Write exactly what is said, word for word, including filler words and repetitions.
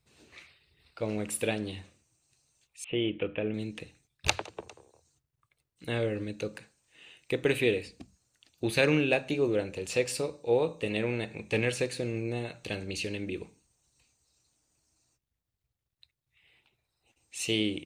Como extraña. Sí, totalmente. A ver, me toca. ¿Qué prefieres? ¿Usar un látigo durante el sexo o tener una, tener sexo en una transmisión en vivo? Sí,